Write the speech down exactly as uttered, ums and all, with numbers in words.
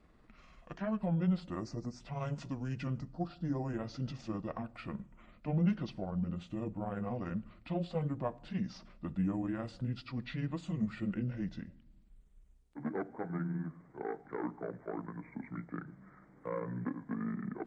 A CARICOM minister says it's time for the region to push the O A S into further action. Dominica's Foreign Minister, Brian Allen, told Sandra Baptiste that the O A S needs to achieve a solution in Haiti. The upcoming uh, CARICOM Foreign Ministers meeting and the